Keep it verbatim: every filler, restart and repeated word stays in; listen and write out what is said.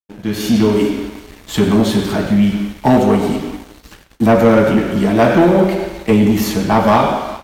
de Siloé. Ce nom se traduit « envoyé ». L'aveugle y alla donc, et il se lava,